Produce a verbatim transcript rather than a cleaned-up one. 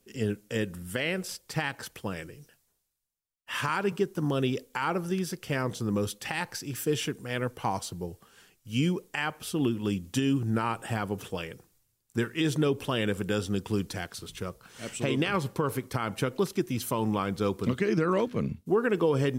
in advanced tax planning, how to get the money out of these accounts in the most tax efficient manner possible, you absolutely do not have a plan. There is no plan if it doesn't include taxes, Chuck. Absolutely. Hey, now's a perfect time, Chuck. Let's get these phone lines open. Okay, they're open. We're going to go ahead